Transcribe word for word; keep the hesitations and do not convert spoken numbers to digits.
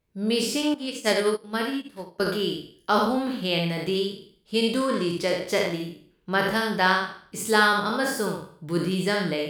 ꯃꯤꯁꯤꯡꯒꯤ ꯁꯔꯨꯛ ꯃꯔꯤ ꯊꯣꯛꯄꯒꯤ ꯑꯍꯨꯝ ꯍꯦꯟꯅꯗꯤ ꯍꯤꯟꯗꯨ ꯂꯤꯆꯠ ꯆꯠꯂꯤ, ꯃꯊꯪꯗ ꯏꯁ꯭ꯂꯥꯝ ꯑꯃꯁꯨꯡ ꯕꯨꯙꯤꯖꯝ ꯂꯩ꯫